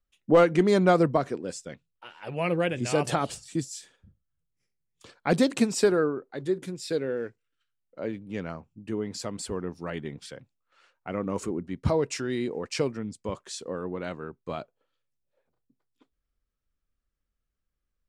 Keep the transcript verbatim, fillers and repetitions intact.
Well, give me another bucket list thing. I, I want to write a he novel. Said top. He's, I did consider. I did consider, uh, you know, doing some sort of writing thing. I don't know if it would be poetry or children's books or whatever, but